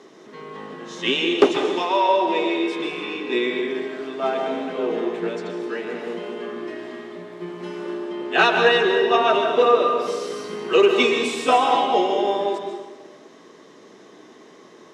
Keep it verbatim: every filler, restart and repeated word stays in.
Seems to always be there like an old trusted friend. I've read a lot of books, wrote a few songs.